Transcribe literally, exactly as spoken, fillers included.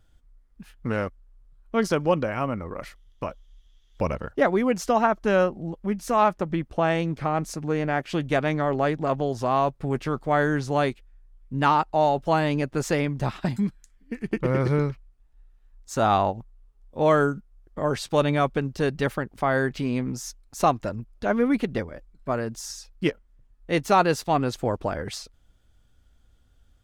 Yeah. Like I said, one day, I'm in no rush, but whatever. Yeah, we would still have to, we'd still have to be playing constantly and actually getting our light levels up, which requires, like, not all playing at the same time. uh-huh. So, or, or splitting up into different fire teams, something. I mean, we could do it, but it's, yeah, it's not as fun as four players.